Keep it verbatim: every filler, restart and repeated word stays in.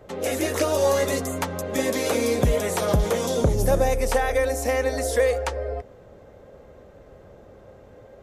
If you're cool with it, baby, then it's on you. Step back and shy, girl, let's handle it straight.